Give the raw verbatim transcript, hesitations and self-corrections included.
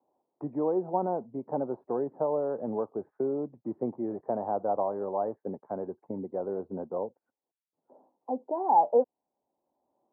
Did you always want to be kind of a storyteller and work with food? Do you think you kind of had that all your life and it kind of just came together as an adult? I guess it